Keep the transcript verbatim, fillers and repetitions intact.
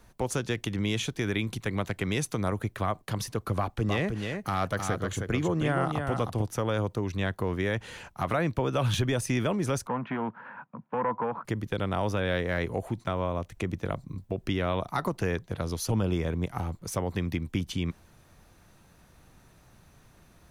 v podstate, keď mieša tie drinky, tak má také miesto na ruke, kam si to kvapne, kvapne a tak sa akože privonia a podľa toho celého to už nejako vie. A vravím povedal, že by asi veľmi zle skončil po rokoch, keby teda naozaj aj, aj ochutnával a keby teda popíjal. Ako to je teraz so someliermi a samotným tým pitím?